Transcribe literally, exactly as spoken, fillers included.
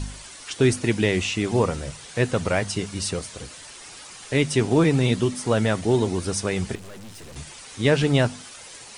что истребляющие вороны – это братья и сестры. Эти воины идут сломя голову за своим предводителем. Я же не от...